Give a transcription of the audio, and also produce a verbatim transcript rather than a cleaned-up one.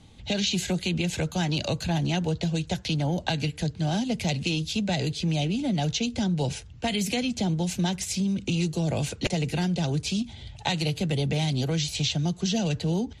هێرشی فرۆکەی بێفرۆکانی ئۆکرانیا بۆتە هۆی تەقینەوە و ئاگرکەوتنەوە لە کارگەیەکی بایۆکیمیاوی لە ناوچەی تامبۆف. پارێزگاری تامبۆف ماکسیم یوگۆرۆف لە تەلگرام داوتی ئاگرەکە بەرەبەیانی ڕۆژی سێشەممە کوژاوەتەوە و